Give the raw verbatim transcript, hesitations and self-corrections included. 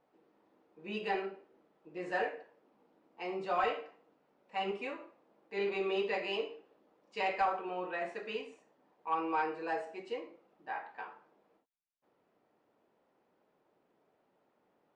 vegan dessert. Enjoy it. Thank you. Till we meet again. Check out more recipes on manjulas kitchen dot com.